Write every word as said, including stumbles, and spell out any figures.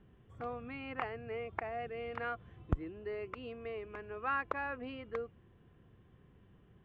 सुमिरन करना जिंदगी में मनवा कभी दुख